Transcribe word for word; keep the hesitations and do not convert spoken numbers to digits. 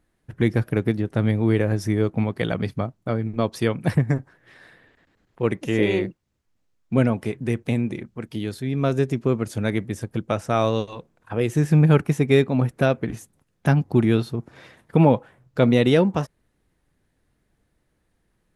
explicas, creo que yo también hubiera sido como que la misma, la misma opción. Porque, Sí, bueno, aunque depende, porque yo soy más de tipo de persona que piensa que el pasado a veces es mejor que se quede como está, pero es tan curioso. Como cambiaría un pasado